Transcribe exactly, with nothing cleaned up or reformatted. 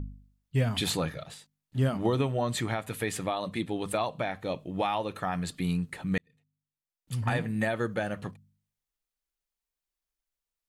Yeah. Just like us. Yeah. We're the ones who have to face the violent people without backup while the crime is being committed. Mm-hmm. I have never been a proponent